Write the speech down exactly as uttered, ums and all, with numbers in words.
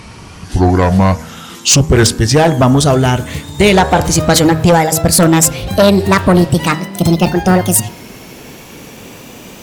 Programa súper especial. Vamos a hablar de la participación activa de las personas en la política, que tiene que ver con todo lo que es